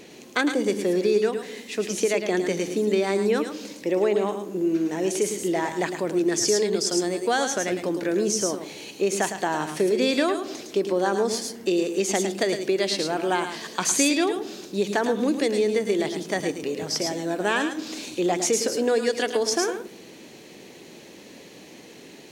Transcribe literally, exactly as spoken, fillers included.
Antes de febrero, yo quisiera que antes de fin de año, pero bueno, a veces la, las coordinaciones no son adecuadas, ahora el compromiso es hasta febrero, que podamos eh, esa lista de espera llevarla a cero, y estamos muy pendientes de las listas de espera, o sea, de verdad, el acceso... No, y otra cosa...